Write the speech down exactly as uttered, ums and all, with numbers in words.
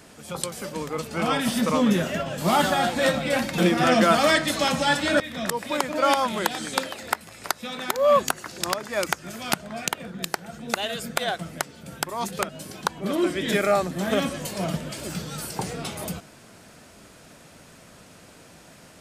Сейчас вообще был разбирался с травмой. Ваши оценки. Блин, нога. Давайте поаплодируем. Тупые травмы. Молодец. За респект. Просто, просто ветеран.